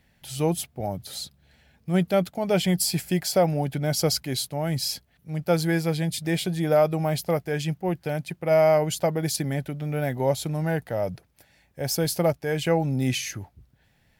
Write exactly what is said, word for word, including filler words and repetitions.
dos outros pontos. No entanto, quando a gente se fixa muito nessas questões, muitas vezes a gente deixa de lado uma estratégia importante para o estabelecimento do negócio no mercado. Essa estratégia é o nicho.